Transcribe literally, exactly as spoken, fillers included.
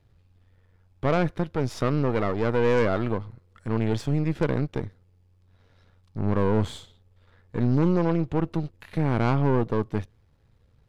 Para de estar pensando que la vida te debe algo. El universo es indiferente. Número dos. El mundo no le importa un carajo de, de,